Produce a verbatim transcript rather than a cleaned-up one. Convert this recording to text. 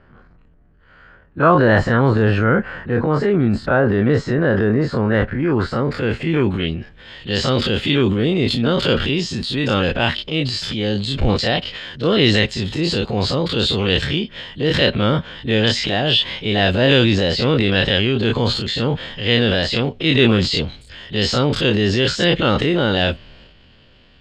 Lors de la séance de juin, le conseil municipal de Messine a donné son appui au centre Philo Green. Le centre Philo Green est une entreprise située dans le parc industriel du Pontiac, dont les activités se concentrent sur le tri, le traitement, le recyclage et la valorisation des matériaux de construction, rénovation et démolition. Le centre désire s'implanter dans la